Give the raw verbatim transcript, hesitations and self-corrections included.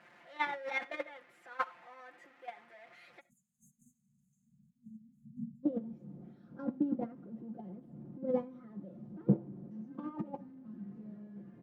and lemon and salt all together. I'll be back with you guys when I have it.